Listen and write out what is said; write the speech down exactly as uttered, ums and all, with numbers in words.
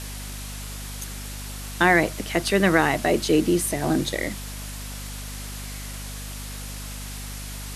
All right, The Catcher in the Rye by J D Salinger.